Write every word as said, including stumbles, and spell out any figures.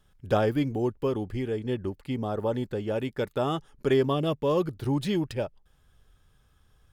Diving board પર ઊભી રહીને ડૂબકી મારવાની તૈયારી કરતાં પ્રેમાના પગ ધ્રુજી ઉઠ્યા.